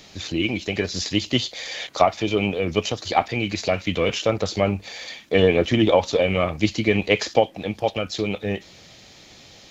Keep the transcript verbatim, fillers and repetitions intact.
pflegen. Ich denke, das ist wichtig, gerade für so ein äh, wirtschaftlich abhängiges Land wie Deutschland, dass man äh, natürlich auch zu einer wichtigen Export- und Importnation äh,